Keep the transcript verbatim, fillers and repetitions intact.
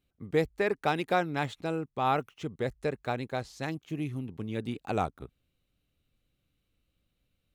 Bhitarkanika national park چھِ Bhitarkanika sanctuary ہُنٛد بُنیٲدی علاقہٕ۔